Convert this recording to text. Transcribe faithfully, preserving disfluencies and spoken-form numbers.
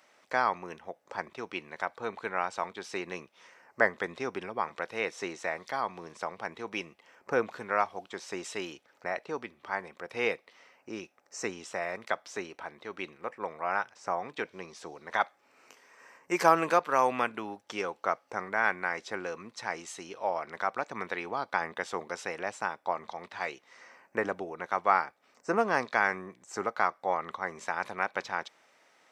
เก้าหมื่นหกพัน เที่ยวบินนะครับเพิ่มขึ้นร้อยละ สองจุดสี่หนึ่ง แบ่งเป็นเที่ยวบินระหว่างประเทศ สี่แสนเก้าหมื่นสองพัน เที่ยวบินเพิ่มขึ้นร้อยละ หกจุดสี่สี่ และเที่ยวบินภายในประเทศอีก สี่แสน กับ สี่พัน เที่ยวบินลดลงร้อยละ สองจุดหนึ่งศูนย์ นะครับอีกข่าวนึงครับเรามาดูเกี่ยวกับทางด้านนายเฉลิมชัยศรีอ่อนนะครับรัฐมนตรีว่าการกระทรวงเกษตรและสหกรณ์ของไทยได้ระบุนะครับว่าสำนักงานการศุลกากรแห่งสาธารณรัฐประชาชน